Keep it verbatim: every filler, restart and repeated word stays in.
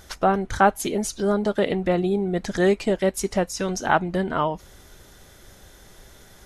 Laufbahn trat sie insbesondere in Berlin mit Rilke-Rezitationsabenden auf.